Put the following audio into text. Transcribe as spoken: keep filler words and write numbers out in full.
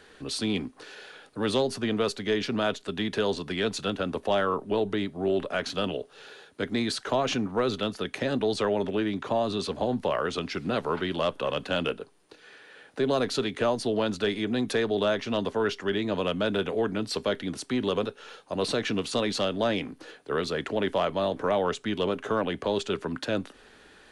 the scene. The results of the investigation matched the details of the incident, and the fire will be ruled accidental. McNeese cautioned residents that candles are one of the leading causes of home fires and should never be left unattended. The Atlantic City Council Wednesday evening tabled action on the first reading of an amended ordinance affecting the speed limit on a section of Sunnyside Lane. There is a twenty-five mile per hour speed limit currently posted from tenth.